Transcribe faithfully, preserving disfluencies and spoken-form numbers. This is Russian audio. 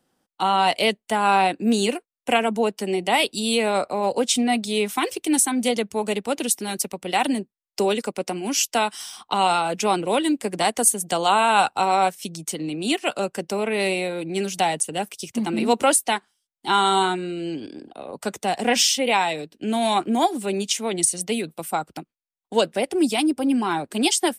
это мир проработанный, да, и очень многие фанфики, на самом деле, по Гарри Поттеру становятся популярны только потому, что а, Джоан Роулинг когда-то создала офигительный мир, который не нуждается, да, в каких-то там... Mm-hmm. Его просто а, как-то расширяют, но нового ничего не создают по факту. Вот, поэтому я не понимаю. Конечно,